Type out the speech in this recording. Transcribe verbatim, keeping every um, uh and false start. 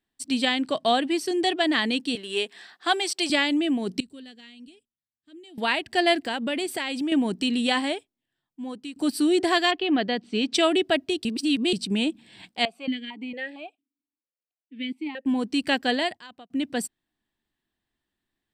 इस डिजाइन को और भी सुंदर बनाने के लिए हम इस डिजाइन में मोती को लगाएंगे। हमने व्हाइट कलर का बड़े साइज में मोती लिया है। मोती को सुई धागा के मदद से चौड़ी पट्टी के बीच में ऐसे लगा देना है। वैसे आप मोती का कलर आप अपने पसंद